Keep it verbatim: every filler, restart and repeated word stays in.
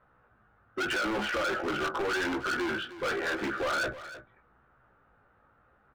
The general strike was recorded and produced by Anti-Flag.